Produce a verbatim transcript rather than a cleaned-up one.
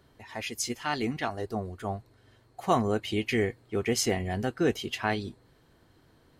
还是其他灵长类动物中，眶额皮质有着显然的个体差异。